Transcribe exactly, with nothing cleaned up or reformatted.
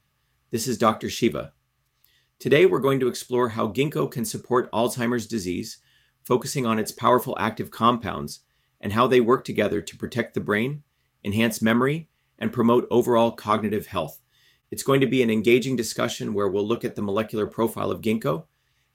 This is Doctor Shiva. Today we're going to explore how ginkgo can support Alzheimer's disease, focusing on its powerful active compounds and how they work together to protect the brain, enhance memory, and promote overall cognitive health. It's going to be an engaging discussion where we'll look at the molecular profile of ginkgo